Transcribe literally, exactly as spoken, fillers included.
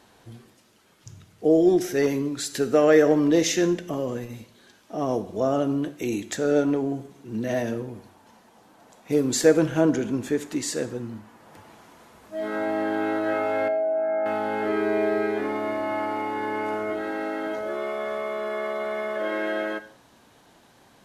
All things to thy omniscient eye are one eternal now. Hymn seven hundred fifty-seven.